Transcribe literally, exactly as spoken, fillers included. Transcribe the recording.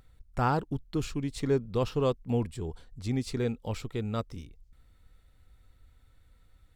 তাঁর উত্তরসূরি ছিলেন দশরথ মৌর্য, যিনি ছিলেন অশোকের নাতি।